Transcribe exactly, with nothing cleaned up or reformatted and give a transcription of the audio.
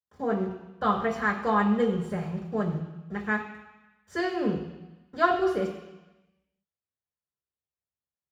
คนต่อประชากร หนึ่งแสน คนนะคะซึ่งยอดผู้เสีย